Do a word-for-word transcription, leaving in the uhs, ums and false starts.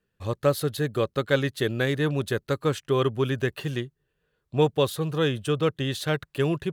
ହତାଶ ଯେ ଗତକାଲି ଚେନ୍ନାଇରେ ମୁଁ ଯେତକ ଷ୍ଟୋର୍ ବୁଲି ଦେଖିଲି, ମୋ' ପସନ୍ଦର ଇଜୋଦ ଟି ସାର୍ଟ କେଉଁଠି